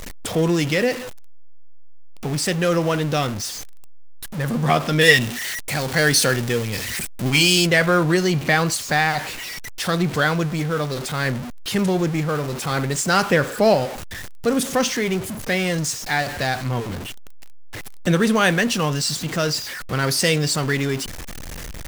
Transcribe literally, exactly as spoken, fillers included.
Totally get it. But we said no to one and dones. Never brought them in. Calipari started doing it. We never really bounced back. Charlie Brown would be hurt all the time. Kimball would be hurt all the time. And it's not their fault. But it was frustrating for fans at that moment. And the reason why I mention all this is because when I was saying this on Radio eighteen,